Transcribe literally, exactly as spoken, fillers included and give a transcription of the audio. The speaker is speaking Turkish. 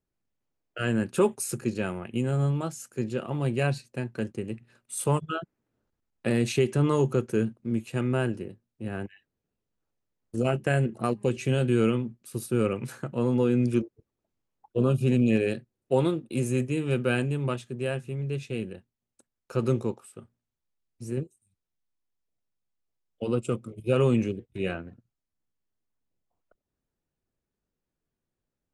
Aynen, çok sıkıcı ama inanılmaz sıkıcı ama gerçekten kaliteli. Sonra e, Şeytan Avukatı mükemmeldi. Yani zaten Al Pacino diyorum, susuyorum. Onun oyunculuğu, onun filmleri. Onun izlediğim ve beğendiğim başka diğer filmi de şeydi. Kadın Kokusu. Bizim o da çok güzel oyunculuktu yani.